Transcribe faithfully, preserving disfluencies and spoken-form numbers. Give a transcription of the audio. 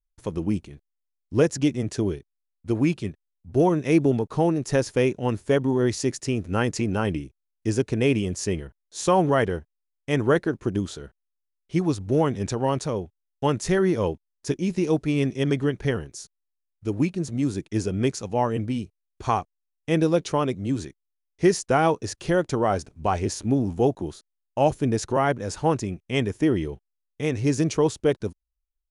for The Weeknd. Let's get into it. The Weeknd, born Abel McConan Tesfaye on February sixteenth, nineteen ninety, is a Canadian singer, songwriter, and record producer. He was born in Toronto, Ontario, to Ethiopian immigrant parents. The Weeknd's music is a mix of R and B, pop, and electronic music. His style is characterized by his smooth vocals, often described as haunting and ethereal, and his introspective,